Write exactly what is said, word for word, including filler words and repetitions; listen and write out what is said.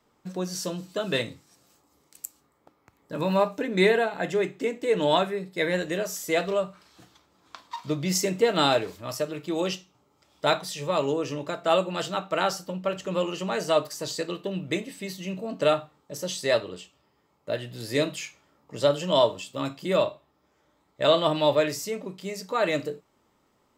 posição também. Então vamos à primeira, a de oitenta e nove, que é a verdadeira cédula do bicentenário. É uma cédula que hoje está com esses valores no catálogo, mas na praça estão praticando valores mais altos, que essas cédulas estão bem difíceis de encontrar, essas cédulas, tá? De duzentos cruzados novos. Então aqui, ó, ela normal vale cinco, quinze e quarenta.